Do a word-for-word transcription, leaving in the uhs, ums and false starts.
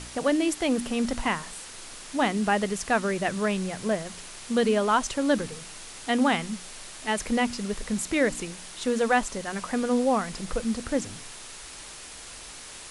Yet when these things came to pass, when, by the discovery that Vrain yet lived, Lydia lost her liberty, and when, as connected with the conspiracy, she was arrested on a criminal warrant and put into prison,